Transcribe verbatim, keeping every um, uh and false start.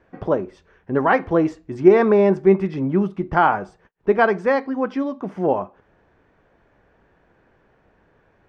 place. And the right place is Yeah Man's Vintage and Used Guitars. They got exactly what you're looking for.